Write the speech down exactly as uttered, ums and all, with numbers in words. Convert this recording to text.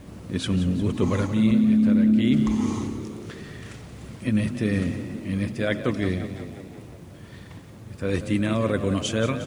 Es un gusto para mí estar aquí en este, en este acto que está destinado a reconocer